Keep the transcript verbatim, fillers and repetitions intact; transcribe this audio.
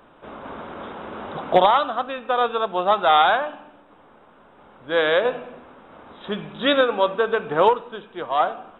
কোরআন হাদিস দ্বারা যেটা বোঝা যায় যে সিজ্জিনের মধ্যে যে ঢেউর সৃষ্টি হয়